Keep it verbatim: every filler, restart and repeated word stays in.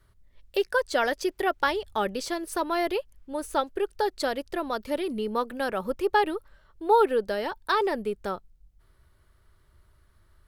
ଏକ ଚଳଚ୍ଚିତ୍ର ପାଇଁ ଅଡିସନ୍ ସମୟରେ ମୁଁ ସମ୍ପୃକ୍ତ ଚରିତ୍ର ମଧ୍ୟରେ ନିମଗ୍ନ ରହୁଥିବାରୁ ମୋ ହୃଦୟ ଆନନ୍ଦିତ।